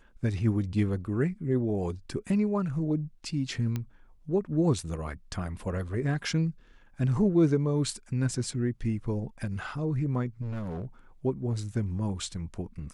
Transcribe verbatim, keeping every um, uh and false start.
that he would give a great reward to anyone who would teach him what was the right time for every action, and who were the most necessary people, and how he might know what was the most important